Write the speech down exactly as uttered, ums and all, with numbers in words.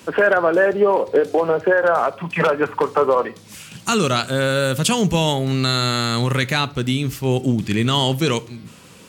Buonasera Valerio e buonasera a tutti i radioascoltatori. Allora, eh, facciamo un po' un, un recap di info utili, no? Ovvero